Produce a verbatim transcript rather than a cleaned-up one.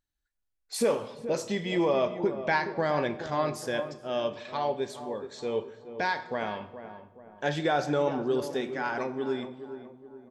So let's give you a quick background and concept of how this works. So background, as you guys know, I'm a real estate guy. I don't really